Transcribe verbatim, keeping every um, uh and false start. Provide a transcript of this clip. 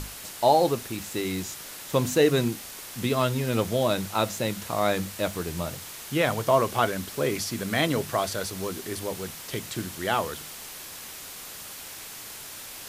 all the P Cs. So I'm saving, beyond unit of one, I've saved time, effort, and money. Yeah, with Autopilot in place, see, the manual process is what would take two to three hours.